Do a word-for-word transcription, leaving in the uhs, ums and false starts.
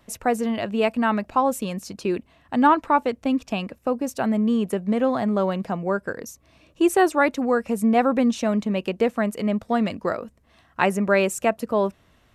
As president of the Economic Policy Institute, a nonprofit think tank focused on the needs of middle and low-income workers. He says right to work has never been shown to make a difference in employment growth. Eisenbray is skeptical